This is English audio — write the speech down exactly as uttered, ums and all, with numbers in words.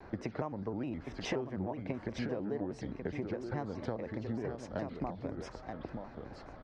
It's a common belief that children won't take computer literacy if you just have them tell their computers and smartphones.